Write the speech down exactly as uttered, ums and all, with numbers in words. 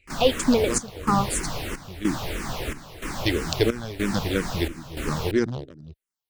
Eight minutes have passed. Digo, ¿qué van a vivienda que el gobierno ahora mismo?